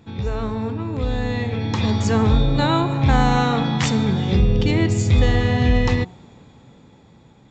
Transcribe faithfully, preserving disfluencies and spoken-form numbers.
Blown away, I don't know how to make it stay.